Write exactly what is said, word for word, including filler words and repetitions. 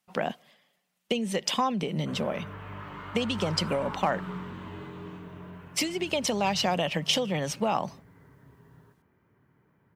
opera, things that Tom didn't enjoy. They began to grow apart. Susie began to lash out at her children as well.